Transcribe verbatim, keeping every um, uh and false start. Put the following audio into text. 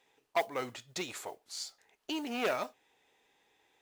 upload defaults. In here,